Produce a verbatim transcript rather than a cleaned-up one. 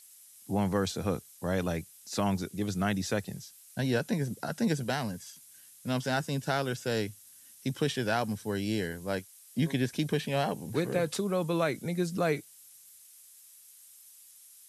one verse a hook, right? Like songs, give us ninety seconds. Uh, yeah, I think it's I think it's balance. You know what I'm saying? I seen Tyler say he pushed his album for a year. Like, you could just keep pushing your album. With that too, though, but like, niggas, like,